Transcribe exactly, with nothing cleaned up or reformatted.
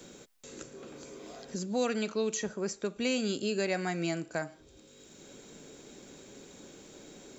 сборник лучших выступлений игоря маменко